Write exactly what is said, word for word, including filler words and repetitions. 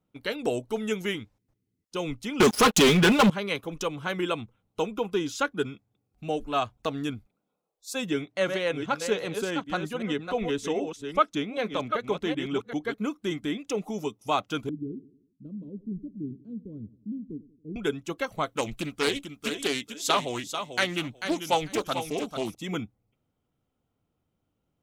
cán bộ công nhân viên. Trong chiến lược phát triển đến năm hai nghìn không trăm hai mươi lăm, tổng công ty xác định: một là tầm nhìn, xây dựng e vê en hát xê em xê thành doanh nghiệp công nghệ số, phát triển ngang tầm các công ty điện lực của các nước tiên tiến trong khu vực và trên thế giới, đảm bảo cung cấp điện an toàn, liên tục, ổn định cho các hoạt động kinh tế, chính trị, xã hội, an ninh, quốc phòng cho thành phố Hồ Chí Minh.